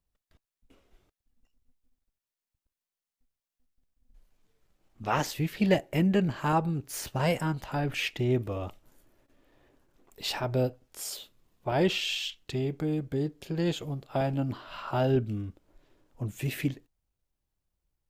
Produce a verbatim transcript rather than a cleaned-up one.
Was? Wie viele Enden haben zweieinhalb Stäbe? Ich habe zwei Stäbe bildlich und einen halben. Und wie viel